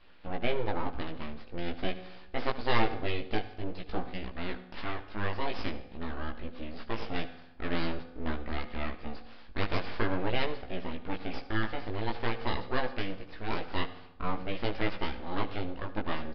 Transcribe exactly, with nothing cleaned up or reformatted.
within the welfare games community. This episode we get into talking about characterisation in our R P Gs, especially around non-player characters. My guest Simon Williams is a British artist and illustrator, as well as being the creator of this interesting Legend of the Bone